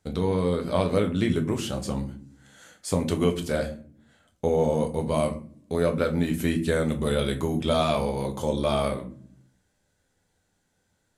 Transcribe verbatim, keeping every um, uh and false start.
Då, ja, det var lillebrorsan som, som tog upp det. Och, och, bara, och jag blev nyfiken och började googla och kolla.